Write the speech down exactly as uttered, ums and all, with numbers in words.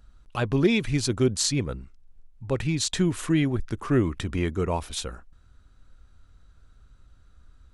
I believe he's a good seaman, but he's too free with the crew to be a good officer.